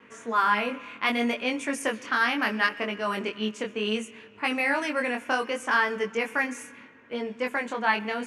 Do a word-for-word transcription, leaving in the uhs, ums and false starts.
slide. And in the interest of time, I'm not going to go into each of these. Primarily, we're going to focus on the difference in differential diagnosis